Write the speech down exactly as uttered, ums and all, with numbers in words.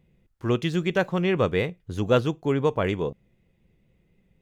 প্ৰতিযোগিতাখনিৰ বাবে যোগাযোগ কৰিব পাৰিব